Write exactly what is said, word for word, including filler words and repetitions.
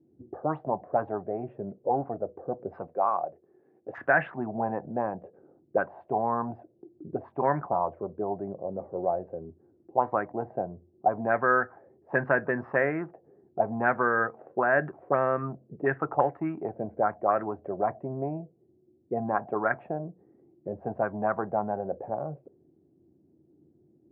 personal preservation over the purpose of God, especially when it meant that storms, the storm clouds were building on the horizon. Paul's like, listen, I've never, since I've been saved, I've never fled from difficulty if in fact God was directing me in that direction. And since I've never done that in the past,